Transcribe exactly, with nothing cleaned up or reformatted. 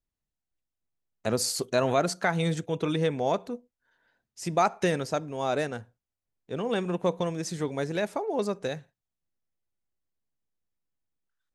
Era só- eram vários carrinhos de controle remoto se batendo, sabe, numa arena. Eu não lembro qual é o nome desse jogo, mas ele é famoso até.